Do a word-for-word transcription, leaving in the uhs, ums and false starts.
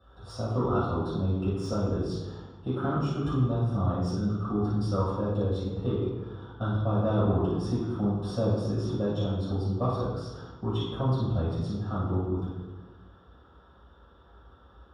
Several adult naked sailors. He crouched between their thighs and called himself their dirty pig, and by their orders he performed services for their genitals and buttocks, which he contemplated and handled with